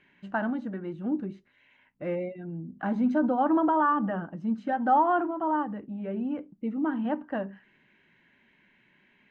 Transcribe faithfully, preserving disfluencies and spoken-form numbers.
paramos de beber juntos, é, a gente adora uma balada, a gente adora uma balada. E aí teve uma época